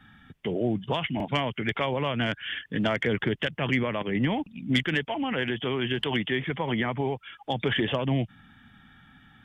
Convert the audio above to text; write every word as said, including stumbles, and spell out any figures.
taureau de vache, mais enfin, en tous les cas, voilà, il y en a quelques têtes arrivent à la Réunion, mais il ne connaît pas mal les autorités, il ne fait pas rien pour empêcher ça, donc.